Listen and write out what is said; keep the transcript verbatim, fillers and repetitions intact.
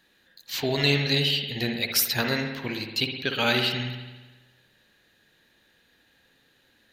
Vornehmlich in den externen Politikbereichen